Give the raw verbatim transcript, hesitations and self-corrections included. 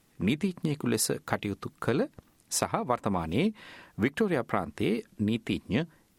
නීතිඥයෙකු ලෙස කටයුතු කළ සහ වර්තමානයේ වික්ටෝරියා ප්‍රාන්තයේ නීතිඥ